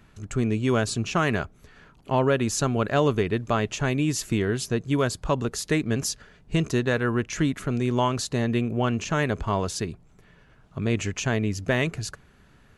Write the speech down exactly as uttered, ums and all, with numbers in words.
between the U S and China, already somewhat elevated by Chinese fears that U S public statements hinted at a retreat from the long-standing One China policy. A major Chinese bank has